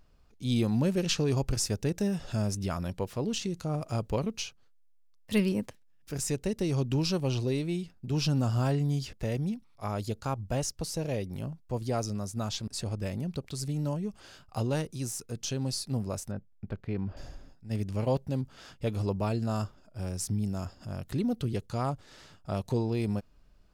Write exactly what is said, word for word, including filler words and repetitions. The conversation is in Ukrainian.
І ми вирішили його присвятити з Діаною Попфалуші, яка поруч. Привіт. Присвятити його дуже важливій, дуже нагальній темі, яка безпосередньо пов'язана з нашим сьогоденням, тобто з війною, але із чимось, ну, власне, таким невідворотним, як глобальна зміна клімату, яка, коли ми